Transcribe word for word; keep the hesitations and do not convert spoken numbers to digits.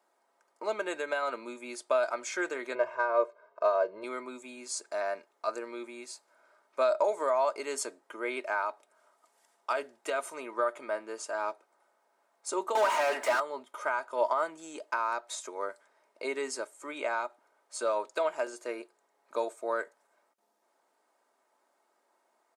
limited amount of movies, but I'm sure they're going to have uh, newer movies and other movies. But overall, it is a great app. I definitely recommend this app. So go ahead and download Crackle on the App Store. It is a free app, so don't hesitate. Go for it.